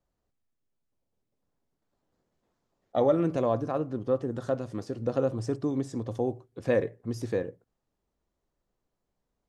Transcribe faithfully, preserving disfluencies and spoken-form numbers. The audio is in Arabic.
اولا انت لو عديت عدد البطولات اللي ده خدها في مسيرته، ده خدها في مسيرته، ميسي متفوق، فارق، ميسي فارق.